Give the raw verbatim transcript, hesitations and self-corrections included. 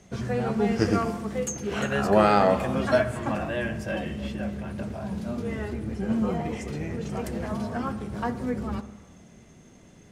Wow. You can look back from one of there and say, shit, I've climbed up high. Yeah. I can recline up.